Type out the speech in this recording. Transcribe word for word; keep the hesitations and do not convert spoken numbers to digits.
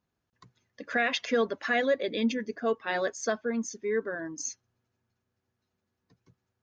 The crash killed the pilot and injured the co-pilot, suffering severe burns.